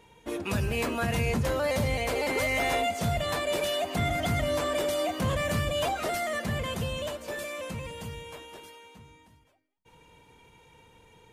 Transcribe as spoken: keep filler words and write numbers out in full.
मने मरे जोए